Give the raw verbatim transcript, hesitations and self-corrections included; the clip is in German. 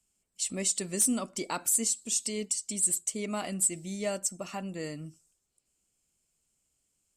Ich möchte wissen, ob die Absicht besteht, dieses Thema in Sevilla zu behandeln.